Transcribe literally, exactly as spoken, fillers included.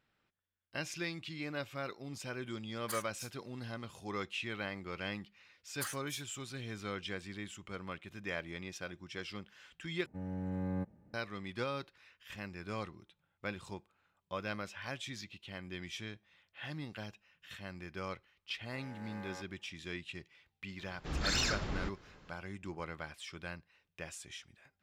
اصل این که یه نفر اون سر دنیا و وسط اون همه خوراکی رنگارنگ سفارش سس هزار جزیره سوپرمارکت دریانی سر کوچه‌شون توی یه سر رو میداد خنده‌دار بود. ولی خب آدم از هر چیزی که کنده میشه همینقدر خنده‌دار چنگ میندازه به چیزایی که بی ربط‌ترین بهونه رو برای دوباره وصل شدن دستش میدن.